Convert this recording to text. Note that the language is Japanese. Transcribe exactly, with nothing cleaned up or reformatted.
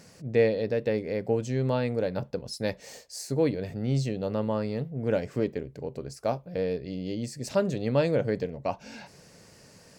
で、え、だいたい、え、ごじゅうまん円ぐらいになってますね。すごいよね。にじゅうななまん円ぐらい増えてるってことですか？えーい言い過ぎ、さんじゅうにまん円ぐらい増えてるのか。